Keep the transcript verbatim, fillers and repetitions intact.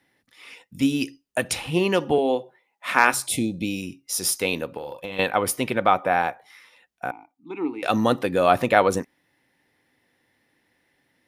The attainable has to be sustainable. And I was thinking about that uh, literally a month ago. I think I was in